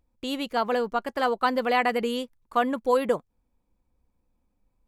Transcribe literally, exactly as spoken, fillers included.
டிவிக்கு அவ்வளவு பக்கத்துல உக்காந்து விளையாடாதடி, கண்ணு போயிடும்.